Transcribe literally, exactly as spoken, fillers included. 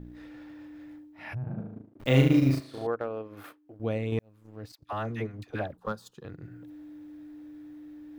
any sort of way of responding to that question.